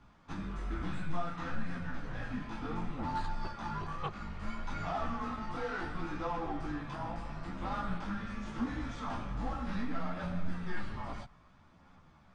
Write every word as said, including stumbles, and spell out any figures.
Climbing trees, reading songs. One day I have to get my